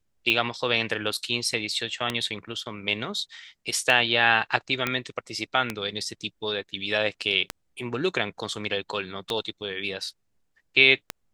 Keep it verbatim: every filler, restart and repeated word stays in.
digamos, joven entre los quince, dieciocho años o incluso menos, está ya activamente participando en este tipo de actividades que involucran consumir alcohol, ¿no? Todo tipo de bebidas. ¿Qué